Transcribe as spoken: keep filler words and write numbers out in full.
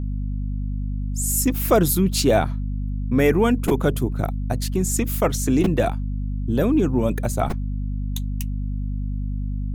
Siffar zuciya mai ruwan toka-toka a cikin siffar silinda launin ruwan ƙasa.